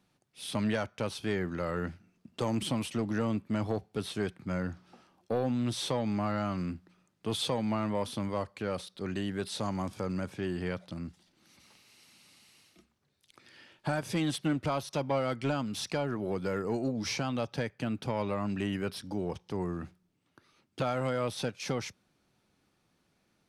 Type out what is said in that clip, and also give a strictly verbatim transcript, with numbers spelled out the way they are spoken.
som hjärtats virvlar, de som slog runt med hoppets rytmer, om sommaren, då sommaren var som vackrast och livet sammanföll med friheten. Här finns nu en plats där bara glömska råder och okända tecken talar om livets gåtor. Där har jag sett körs